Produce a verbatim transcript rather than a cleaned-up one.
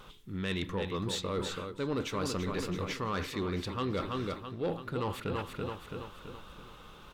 many problems, so they want to try something different. They try fueling to hunger. Hunger. What can often, often, often, often